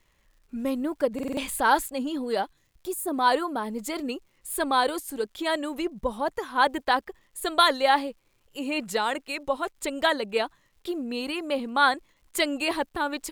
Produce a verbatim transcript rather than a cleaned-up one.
ਮੈਨੂੰ ਕਦੇ ਅਹਿਸਾਸ ਨਹੀਂ ਹੋਇਆ ਕੀ ਸਮਾਰੋਹ ਮੈਨੇਜਰ ਨੇ ਸਮਾਰੋਹ ਸੁਰੱਖਿਆ ਨੂੰ ਵੀ ਬਹੁਤ ਹੱਦ ਤੱਕ ਸੰਭਾਲਿਆ ਹੈ। ਇਹ ਜਾਣ ਕੇ ਬਹੁਤ ਚੰਗਾ ਲੱਗਿਆ ਕੀ ਮੇਰੇ ਮਹਿਮਾਨ ਚੰਗੇ ਹੱਥਾਂ ਵਿੱਚ।